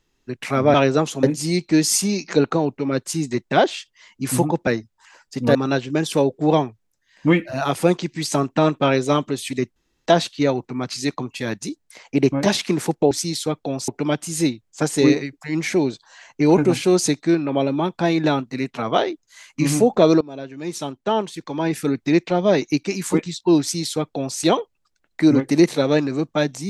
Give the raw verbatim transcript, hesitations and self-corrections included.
Le travail, par exemple, on dit que si quelqu'un automatise des tâches, il faut mm-hmm. qu'on paye. C'est que le management soit au courant. Oui. Euh, afin qu'il puisse s'entendre, par exemple, sur les tâches qu'il y a automatisées, comme tu as dit, et les oui. tâches qu'il ne faut pas aussi soient automatisées. Ça, c'est oui. une chose. Et autre mm-hmm. chose, c'est que normalement, quand il est en télétravail, il mm-hmm. faut qu'avec le management, il s'entende sur comment il fait le télétravail et qu'il faut oui. qu'il soit aussi soit conscient que oui. le télétravail ne veut pas dire